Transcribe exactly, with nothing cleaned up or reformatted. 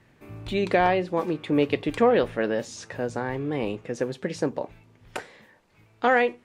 Do you guys want me to make a tutorial for this? Because I may, because it was pretty simple. Alright,